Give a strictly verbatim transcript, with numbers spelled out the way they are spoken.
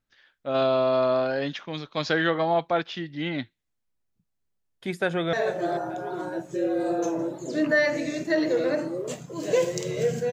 Ah, a gente cons- consegue jogar uma partidinha. O que você tá jogando? Men det, jag tycker vi täljer.